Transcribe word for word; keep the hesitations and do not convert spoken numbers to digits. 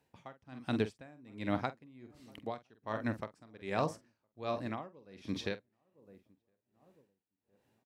a hard time understanding, you know, how can you watch your partner fuck somebody else? Well, in our relationship,